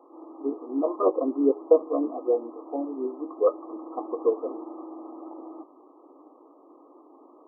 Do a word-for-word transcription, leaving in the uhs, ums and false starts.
The numbers and the assembling around only woodwork and copper buildings.